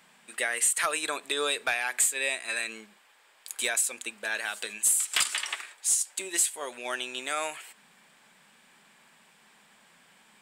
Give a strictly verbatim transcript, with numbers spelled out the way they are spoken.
you guys tell you don't do it by accident, and then yeah, something bad happens. Just do this for a warning, you know.